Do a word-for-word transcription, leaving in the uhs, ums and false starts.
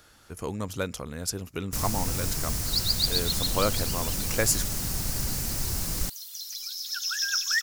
for ungdomslandsholdene. Jeg har set ham spille en fremragende landskamp øh, som højrekant, og var sådan en klassisk